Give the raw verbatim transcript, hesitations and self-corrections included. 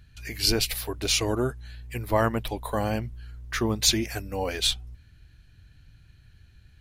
exist for disorder, environmental crime, truancy and noise.